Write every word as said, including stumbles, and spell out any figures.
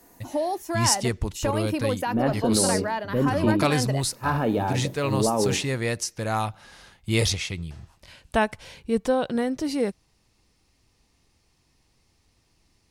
whole thread showing people exactly what books that I read, and I highly recommend it. A udržitelnost, což je věc, která je řešením. Tak je to nejen to, že